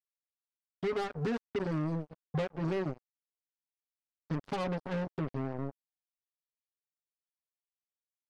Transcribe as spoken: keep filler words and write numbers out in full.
Do not disbelieve, but believe. And Thomas answered him,